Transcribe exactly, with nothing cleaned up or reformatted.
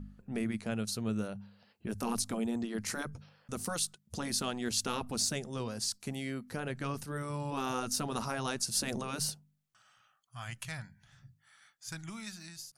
maybe kind of some of the your thoughts going into your trip. The first place on your stop was Saint Louis. Can you kind of go through uh, some of the highlights of Saint Louis? I can. Saint Louis is